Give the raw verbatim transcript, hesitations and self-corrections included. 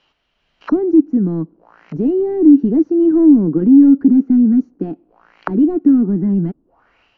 本日も ジェイアール 東日本をご利用くださいましてありがとうございます。